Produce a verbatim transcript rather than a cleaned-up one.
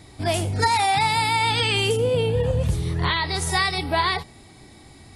Lately, I decided right